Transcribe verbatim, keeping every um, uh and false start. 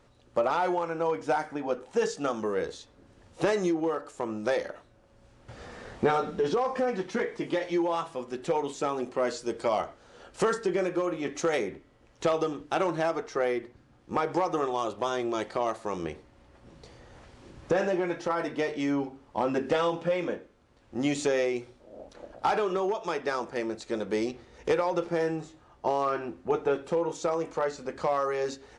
But I want to know exactly what this number is. Then you work from there. Now, there's all kinds of tricks to get you off of the total selling price of the car. First, they're going to go to your trade. Tell them, I don't have a trade. My brother-in-law is buying my car from me. Then they're going to try to get you on the down payment. And you say, I don't know what my down payment's going to be. It all depends on what the total selling price of the car is